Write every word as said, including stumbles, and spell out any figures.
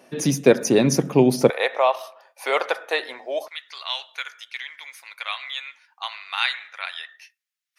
Zisterzienserkloster Ebrach förderte im Hochmittelalter die Gründung von Grangien am Maindreieck.